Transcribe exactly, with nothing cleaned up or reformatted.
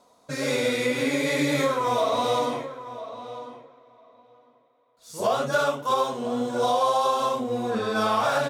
صدق الله العظيم.